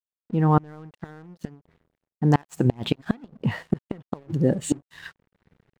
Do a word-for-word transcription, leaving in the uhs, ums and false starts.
you know, on their own terms, and and that's the magic honey in all of this.